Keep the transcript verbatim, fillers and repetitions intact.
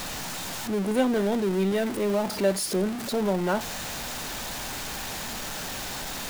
Le gouvernement de William Ewart Gladstone tombe en mars.